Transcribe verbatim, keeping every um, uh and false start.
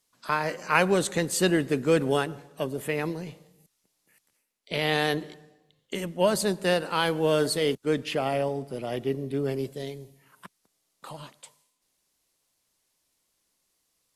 I, I was considered the good one of the family. And it wasn't that I was a good child, that I didn't do anything. I got caught.